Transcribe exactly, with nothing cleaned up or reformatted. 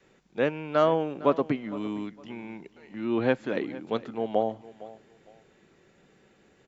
Then now, what topic you think you have like want to know more?